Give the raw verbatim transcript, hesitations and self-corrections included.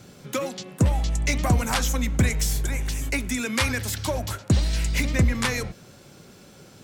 Go, go. Ik bouw een huis van die bricks. Ik deal hem mee net als coke. Ik neem je mee op